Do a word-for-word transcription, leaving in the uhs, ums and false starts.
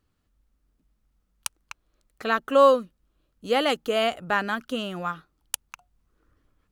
Klaklo yɛlɛkɛ bana kɛnwa.